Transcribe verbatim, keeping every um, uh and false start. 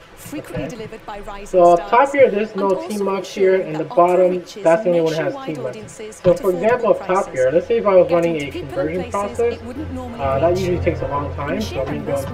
frequently okay. delivered by rising so stars. Top here, there's no team marks here, and the bottom, that's the only one that has team marks. So for example, up top here, let's say if I was running a conversion process, uh, that usually takes a long time, so we go to